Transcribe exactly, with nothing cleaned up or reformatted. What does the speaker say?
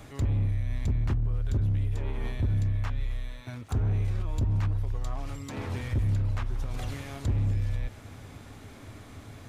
but it's behaving, and I ain't no fuck around and make it. Don't want to tell me I made it.